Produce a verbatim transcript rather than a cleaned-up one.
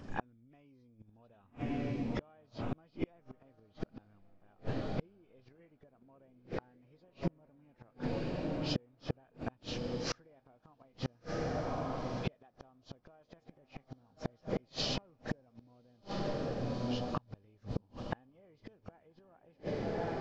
an amazing modder. Guys, mostly Avery, Avery's got no helmet about. He is really good at modding, and he's actually modding me a truck soon, so that, that's pretty epic. I can't wait to get that done. So guys, definitely go check him out on Facebook. He's so good at modding. It's unbelievable. And yeah, he's good. He's alright.